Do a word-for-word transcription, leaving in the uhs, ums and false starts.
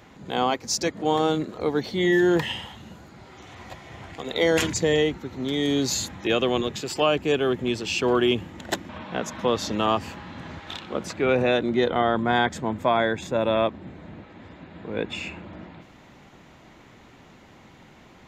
Now I could stick one over here on the air intake. We can use the other one, looks just like it, or we can use a shorty. That's close enough. Let's go ahead and get our maximum fire set up, which